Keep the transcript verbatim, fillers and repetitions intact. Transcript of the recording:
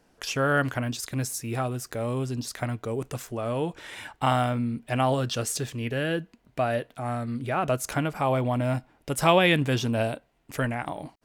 sure, I'm kind of just gonna see how this goes and just kind of go with the flow, um and I'll adjust if needed. But um yeah, that's kind of how I want to that's how I envision it for now.